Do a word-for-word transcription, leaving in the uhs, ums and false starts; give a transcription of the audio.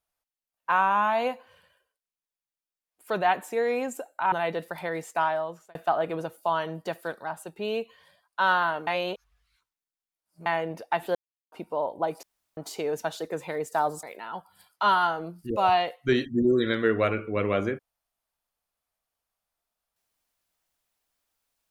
I, for that series um, that I did for Harry Styles, I felt like it was a fun, different recipe. Um, I, and I feel like people liked it too, especially because Harry Styles is right now. Um, yeah. But do you, do you remember what what was it?